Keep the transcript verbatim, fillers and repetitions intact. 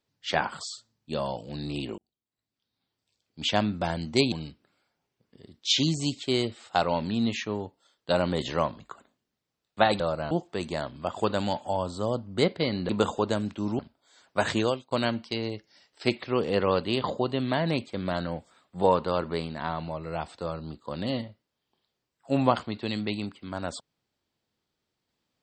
شخص یا اون نیرو، میشم بنده اون چیزی که فرامینشو دارم اجرا میکنم. و اگه دروغ بگم و خودم رو آزاد بپندارم، به خودم دروغ و خیال کنم که فکر و اراده خود منه که منو وادار به این اعمال رفتار میکنه، اون وقت میتونیم بگیم که من از